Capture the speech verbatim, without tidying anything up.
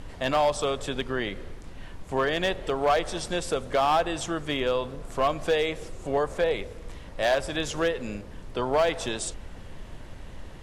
and also to the Greek. For in it the righteousness of God is revealed from faith for faith, as it is written, the righteous